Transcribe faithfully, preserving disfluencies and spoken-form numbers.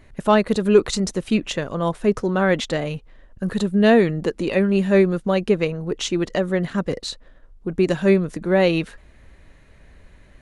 If I could have looked into the future on our fatal marriage day, and could have known that the only home of my giving which she would ever inhabit would be the home of the grave,